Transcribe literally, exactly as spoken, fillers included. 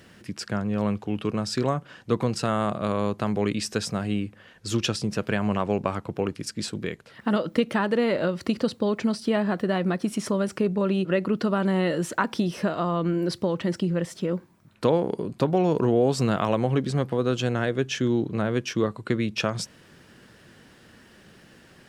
nielen kultúrna sila. Dokonca e, tam boli isté snahy zúčastniť sa priamo na voľbách ako politický subjekt. Áno, tie kádre v týchto spoločnostiach a teda aj v Matici slovenskej boli rekrutované z akých um, spoločenských vrstiev? To, to bolo rôzne, ale mohli by sme povedať, že najväčšiu, najväčšiu ako keby časť